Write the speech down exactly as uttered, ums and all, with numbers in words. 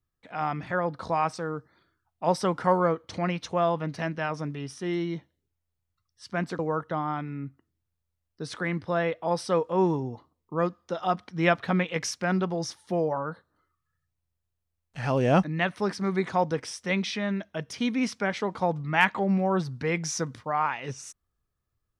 Um, Harold Klosser also co-wrote twenty twelve and ten thousand B C. Spencer worked on the screenplay. Also, oh, wrote the up the upcoming Expendables four. Hell yeah. A Netflix movie called Extinction. A T V special called Macklemore's Big Surprise.